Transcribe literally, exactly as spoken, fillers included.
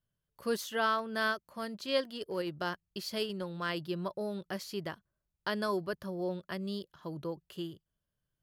ꯈꯨꯁꯔꯥꯎꯅ ꯈꯣꯟꯖꯦꯜꯒꯤ ꯑꯣꯏꯕ ꯏꯁꯩ ꯅꯣꯡꯃꯥꯏꯒꯤ ꯃꯑꯣꯡ ꯑꯁꯤꯗ ꯑꯅꯧꯕ ꯊꯧꯑꯣꯡ ꯑꯅꯤ ꯍꯧꯗꯣꯛꯈꯤ꯫